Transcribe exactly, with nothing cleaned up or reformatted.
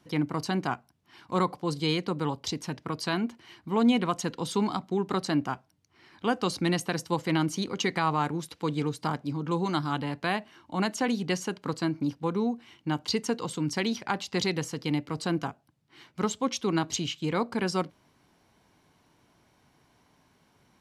procenta. O rok později to bylo třicet procent, v loni dvacet osm celá pět procenta. Letos ministerstvo financí očekává růst podílu státního dluhu na H D P o necelých deset procentních bodů na třicet osm celá čtyři procenta. V rozpočtu na příští rok rezort